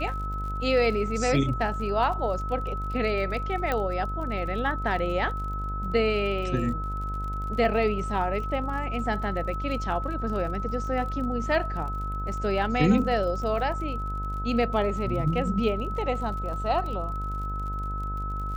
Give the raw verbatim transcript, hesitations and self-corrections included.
y venís y me sí. visitas y vamos, porque créeme que me voy a poner en la tarea de, sí. de revisar el tema en Santander de Quilichao, porque pues obviamente yo estoy aquí muy cerca, estoy a menos sí. de dos horas y, y me parecería que es bien interesante hacerlo.